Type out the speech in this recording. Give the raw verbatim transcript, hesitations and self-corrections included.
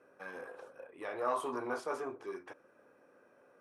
آآ يعني أقصد الناس لازم ت ت